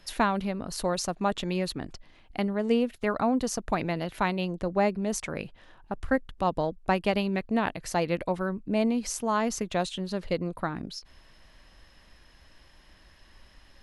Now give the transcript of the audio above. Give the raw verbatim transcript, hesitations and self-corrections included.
found him a source of much amusement, and relieved their own disappointment at finding the Weg mystery a pricked bubble by getting McNutt excited over many sly suggestions of hidden crimes.